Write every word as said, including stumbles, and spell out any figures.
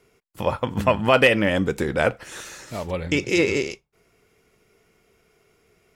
vad, vad, vad det nu än betyder. Ja, vad det I, i,